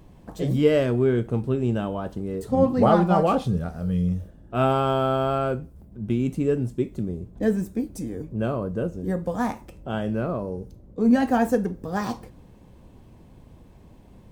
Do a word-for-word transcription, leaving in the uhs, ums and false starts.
Yeah, we're completely not watching it. Totally. Why not are we not watching it? I mean, uh, B E T doesn't speak to me. It doesn't speak to you. No, it doesn't. You're black. I know. Well, like I said, the black.